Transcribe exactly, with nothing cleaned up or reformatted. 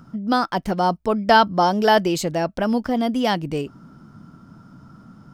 ಪದ್ಮಾ ಅಥವಾ ಪೊಡ್ಡಾ ಬಾಂಗ್ಲಾದೇಶದ ಪ್ರಮುಖ ನದಿಯಾಗಿದೆ.